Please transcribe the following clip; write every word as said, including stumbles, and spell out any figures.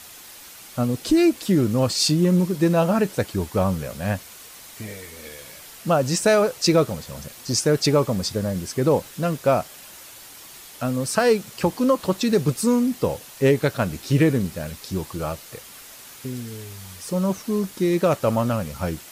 あの、京急の シーエム で流れてた記憶があるんだよね。へー。まあ実際は違うかもしれません。実際は違うかもしれないんですけど、なんか、あの、最、曲の途中でブツンと映画館で切れるみたいな記憶があって。へー。その風景が頭の中に入っ